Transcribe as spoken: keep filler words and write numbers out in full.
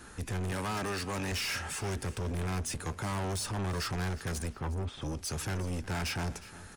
Ami a városban is folytatódni látszik a káosz, hamarosan elkezdik a hosszú utca felújítását,